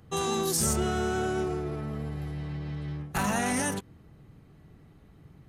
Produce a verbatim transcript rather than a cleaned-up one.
slow. I had